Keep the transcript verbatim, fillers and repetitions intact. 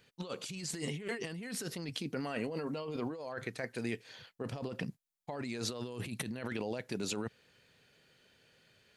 look, he's the here, and here's the thing to keep in mind. You want to know who the real architect of the Republican Party is, although he could never get elected as a